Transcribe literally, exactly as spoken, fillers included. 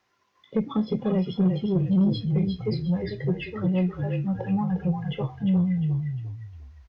Les principales activités de la municipalité sont l'agriculture et l'élevage, notamment l'agriculture familiale.